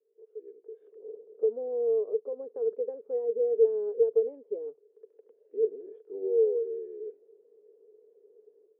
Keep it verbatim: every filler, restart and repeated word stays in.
los oyentes. ¿Cómo, cómo estamos? ¿Qué tal fue ayer la, la ponencia? Bien, estuvo... Eh,